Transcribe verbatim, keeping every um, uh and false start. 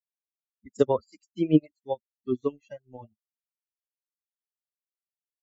It's about sixty minutes walk to Zhongshan Mall.